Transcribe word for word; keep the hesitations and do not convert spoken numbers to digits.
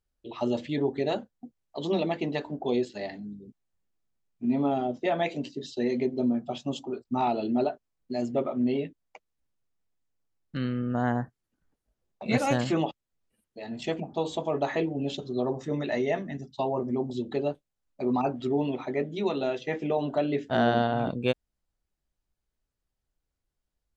الحذافير وكده. اظن الاماكن دي هتكون كويسه يعني. انما في اماكن كتير سيئه جدا ما ينفعش نذكر اسمها على الملأ لاسباب امنيه. أمم، ايه رايك مثلا. في محتوى، يعني شايف محتوى السفر ده حلو ونفسك تجربه في يوم من الايام، انت تصور فلوجز وكده يبقى معاك درون والحاجات دي، ولا شايف اللي هو مكلف و... آه